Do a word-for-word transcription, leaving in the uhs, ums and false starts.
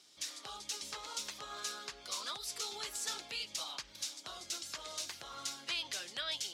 Open for fun. Gone old school with some beat bop. Open for fun. Bingo ninety.